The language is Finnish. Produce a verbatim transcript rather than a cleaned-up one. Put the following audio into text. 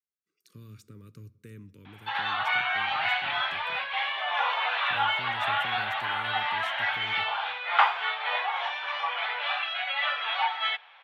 haastamaan tuohon tempoon, mitä Kallista parhaastaan tekee. Kallista parhaastaan ja joka päästä kolme.